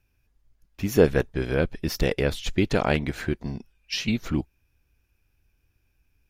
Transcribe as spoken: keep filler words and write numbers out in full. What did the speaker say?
Dieser Wettbewerb ist der erst später eingeführten Skiflug